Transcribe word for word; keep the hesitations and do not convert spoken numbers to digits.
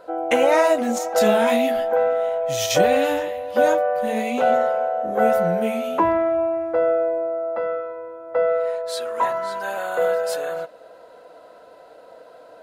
And it's time, share your pain with me. Surrender to me.